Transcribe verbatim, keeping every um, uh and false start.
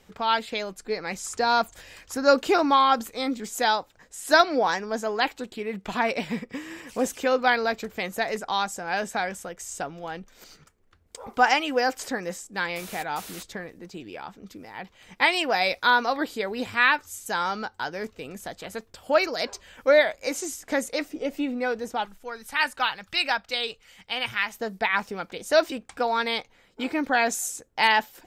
Pause. Hey, let's get my stuff. So they'll kill mobs and yourself. Someone was electrocuted by, was killed by an electric fence. That is awesome. I was, I was like, someone. But anyway, let's turn this Nyan Cat off and just turn it, the T V off. I'm too mad. Anyway, um, over here we have some other things such as a toilet. Where this is because if if you've known this mod before, this has gotten a big update and it has the bathroom update. So if you go on it, you can press F